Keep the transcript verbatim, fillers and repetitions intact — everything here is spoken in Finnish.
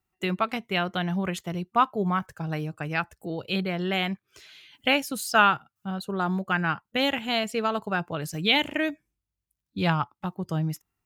pakettiautoon ja huristeli pakumatkalle, joka jatkuu edelleen. Reissussa äh, sulla on mukana perheesi, valokuvajapuoliso Jerry ja pakutoimisto